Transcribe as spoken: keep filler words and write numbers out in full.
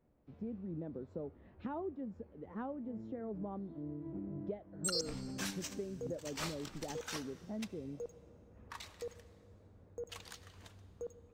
did remember. So how does how does Cheryl's mom get her to think that, like, you know, she's actually repenting?